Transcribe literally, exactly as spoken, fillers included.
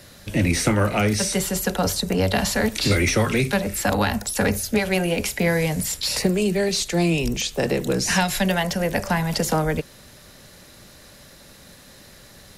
Any summer ice. But this is supposed to be a desert. Very shortly. But it's so wet. So it's we're really experienced. To me, very strange that it was... How fundamentally the climate is already...